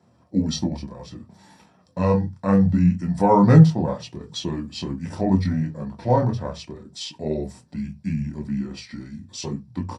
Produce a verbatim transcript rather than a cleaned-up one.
always thought about it. Um, and the environmental aspects, so, so ecology and climate aspects of the E of E S G, so the